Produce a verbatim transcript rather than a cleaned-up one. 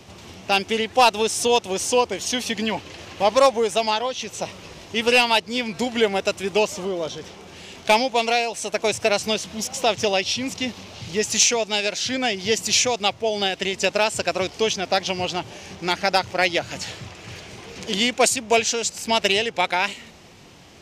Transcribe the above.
Там перепад высот, высоты, всю фигню. Попробую заморочиться и прям одним дублем этот видос выложить. Кому понравился такой скоростной спуск, ставьте лайчински. Есть еще одна вершина и есть еще одна полная третья трасса, которую точно так же можно на ходах проехать. И спасибо большое, что смотрели. Пока!